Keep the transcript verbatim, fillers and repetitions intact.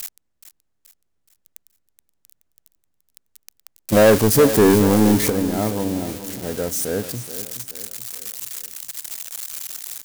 É, com certeza, vamos treinar, vamos, vai dar certo.